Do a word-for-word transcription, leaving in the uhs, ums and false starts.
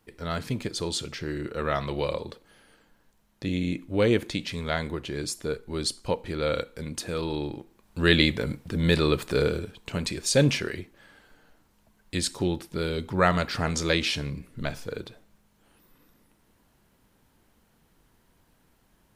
and I think it's also true around the world, the way of teaching languages that was popular until really the, the middle of the twentieth century is called the grammar translation method.